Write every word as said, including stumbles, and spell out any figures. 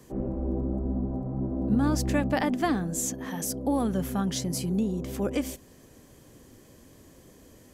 Mousetrapper Advance has all the functions you need for if